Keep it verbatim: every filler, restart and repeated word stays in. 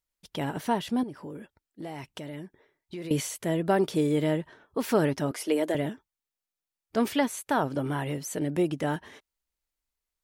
Vilka affärsmänniskor, läkare, jurister, bankirer och företagsledare. De flesta av de här husen är byggda